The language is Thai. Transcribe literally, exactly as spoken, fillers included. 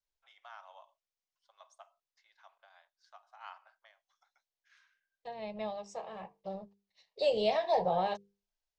ดีมากครับอ่ะสำหรับสัตว์ที่ทำได้สะสะอาดนะแมวใช่แมวก็สะอาดเนาะอย่างนี้ถ้าเกิดแบบว่าใช่